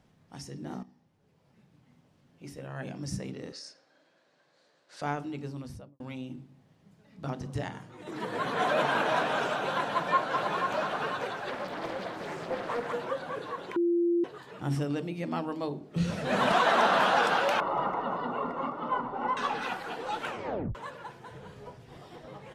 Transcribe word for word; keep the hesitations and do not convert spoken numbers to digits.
I said, no. He said, all right, I'm gonna say this. Five niggas on a submarine about to die. I said, let me get my remote.